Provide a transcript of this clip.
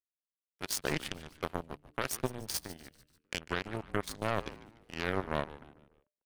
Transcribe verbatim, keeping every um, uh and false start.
The station is the home of Preston and Steve and radio personality Pierre Robert.